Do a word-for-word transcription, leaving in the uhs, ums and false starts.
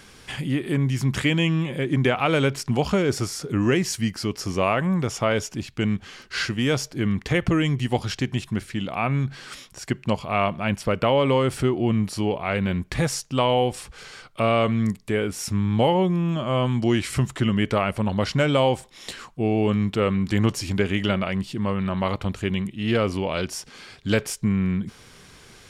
In diesem Training in der allerletzten Woche ist es Race Week sozusagen. Das heißt, ich bin schwerst im Tapering. Die Woche steht nicht mehr viel an. Es gibt noch ein, zwei Dauerläufe und so einen Testlauf. Ähm, der ist morgen, ähm, wo ich fünf Kilometer einfach nochmal schnell laufe. Und ähm, den nutze ich in der Regel dann eigentlich immer in einem Marathontraining eher so als letzten